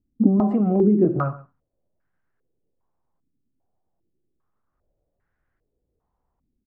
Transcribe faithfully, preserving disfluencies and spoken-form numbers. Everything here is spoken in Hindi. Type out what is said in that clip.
कौन सी मूवी का था?